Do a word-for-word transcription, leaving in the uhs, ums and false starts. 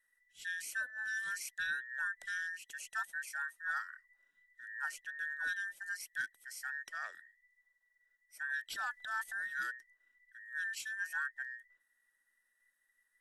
She sent me a speed that pays to stuff herself now. It must have been waiting for the speed for some time. So I chopped off her head, and then she was open.